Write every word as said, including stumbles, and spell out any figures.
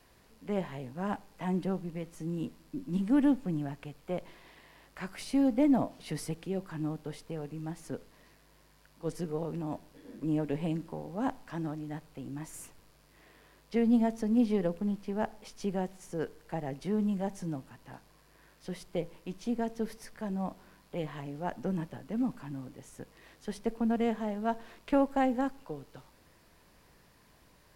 礼拝は誕生日別ににグループに分けて各週での出席を可能としております。ご都合のによる変更は可能になっています。じゅうにがつにじゅうろくにちはしちがつからじゅうにがつの方、そしていちがつふつかの礼拝はどなたでも可能です。そしてこの礼拝は教会学校と